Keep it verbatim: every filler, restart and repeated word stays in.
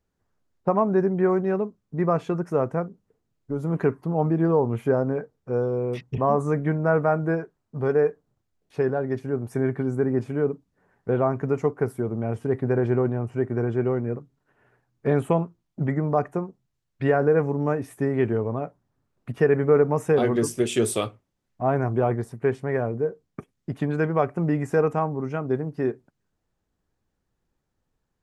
Tamam dedim bir oynayalım. Bir başladık zaten. Gözümü kırptım. on bir yıl olmuş yani. Ee, bazı günler ben de böyle şeyler geçiriyordum. Sinir krizleri geçiriyordum. Ve rankı da çok kasıyordum. Yani sürekli dereceli oynayalım, sürekli dereceli oynayalım. En son bir gün baktım bir yerlere vurma isteği geliyor bana. Bir kere bir böyle masaya vurdum. Agresifleşiyorsa. Aynen bir agresifleşme geldi. İkincide bir baktım bilgisayara tam vuracağım. Dedim ki